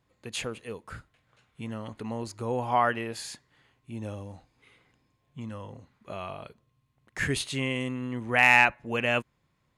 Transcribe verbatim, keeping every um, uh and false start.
the church ilk, you know, the most go hardest, you know, you know, uh, Christian rap, whatever.